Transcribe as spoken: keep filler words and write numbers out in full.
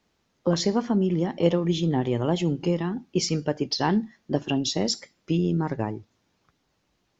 La seva família era originària de la Jonquera i simpatitzant de Francesc Pi i Margall.